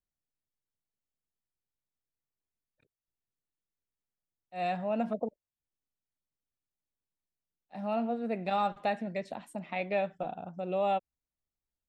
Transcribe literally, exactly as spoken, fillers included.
آه، هو انا فتره هو انا فتره الجامعه بتاعتي ما كانتش احسن حاجه ف... فاللي هو